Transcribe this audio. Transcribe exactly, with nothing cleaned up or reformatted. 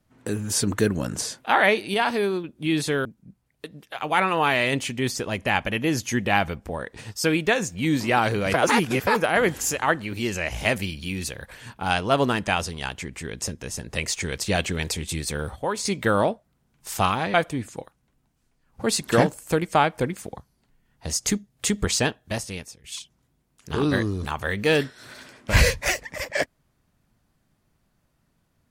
some good ones. All right, Yahoo user. I don't know why I introduced it like that, but it is Drew Davenport. So he does use Yahoo. I, I would argue he is a heavy user. Uh, level nine thousand, yeah, Drew Druid sent this in. Thanks, Drew. It's Yeah, Drew Answers user. Horsey Girl, five three four. Horsey Girl, okay. thirty-five thirty-four. Has two, two percent best answers. Not very, not very good. But